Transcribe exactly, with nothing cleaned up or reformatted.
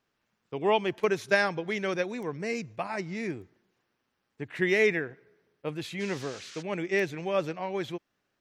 The world may put us down, but we know that we were made by you, the creator of this universe, the one who is and was and always will